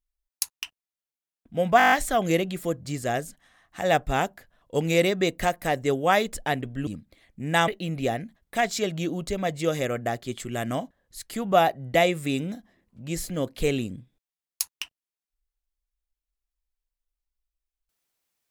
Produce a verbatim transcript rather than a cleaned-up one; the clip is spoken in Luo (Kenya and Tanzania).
Mombasa ong'ere gi Fort Jesus, Hala Park ong'ere be kaka The White and Blue, Nam Indian kaachiel gi ute ma ji ohero dakie chulano, scuba diving gi snorkeling.